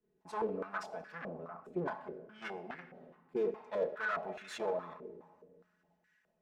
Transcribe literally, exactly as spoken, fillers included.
Diciamo non aspetta nulla fino a che un giorno, che è la precisione